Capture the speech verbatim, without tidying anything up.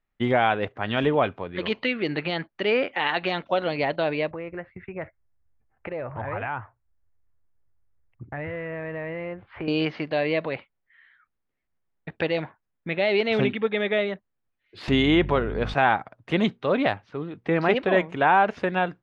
Liga de Español igual, pues Aquí digo. estoy viendo, quedan tres, ah, quedan cuatro, ya todavía puede clasificar, creo. A ver, Ojalá. a ver, a ver, a ver. Sí, sí, todavía puede. Esperemos. Me cae bien, es un Soy- equipo que me cae bien. Sí, por, o sea, tiene historia. su- Tiene más Sí, historia pues. que el Arsenal.